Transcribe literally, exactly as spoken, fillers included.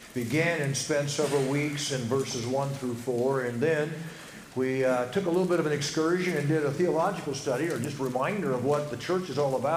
began and spent several weeks in verses one through four, and then we uh, took a little bit of an excursion and did a theological study, or just a reminder of what the church is all about.